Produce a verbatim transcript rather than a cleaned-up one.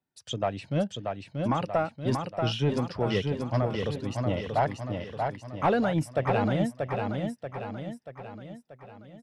Sprzedaliśmy, sprzedaliśmy. Marta jest Marta żywym człowiekiem, żywym ona po prostu istnieje, tak, istnieje, tak, istnieje. Ale na Instagramie, Ale na Instagramie, Instagramie, Instagramie, Instagramie, Instagramie.